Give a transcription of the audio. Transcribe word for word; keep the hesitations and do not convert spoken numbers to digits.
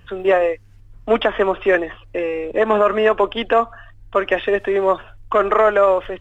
es un día de muchas emociones. Eh, hemos dormido poquito porque ayer estuvimos con Rolo festejando